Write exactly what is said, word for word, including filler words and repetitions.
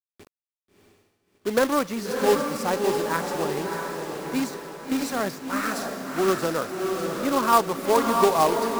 Remember what Jesus told his disciples in Acts one eight? These, these are his last words on earth. You know how before you go out,